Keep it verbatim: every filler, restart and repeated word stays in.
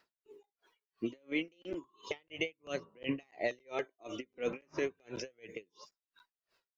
The winning candidate was Brenda Elliott of the Progressive Conservatives.